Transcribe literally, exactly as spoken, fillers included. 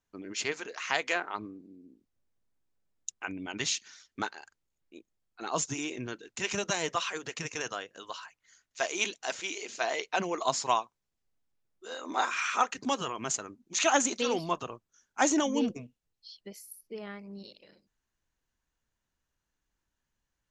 مش هيفرق حاجه عن عن معلش. ما انا قصدي ايه، ان كده كده ده هيضحي وده كده كده ده هيضحي. فايه ال- في فانه الاسرع، مع حركه مضرة مثلا، مش كده عايز يقتلهم ماشي مضرة، عايز ماشي، ينومهم. بس يعني